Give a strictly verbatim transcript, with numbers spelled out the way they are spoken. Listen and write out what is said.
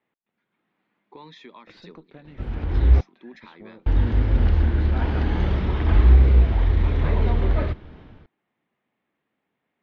光绪二十九年，直属督察院。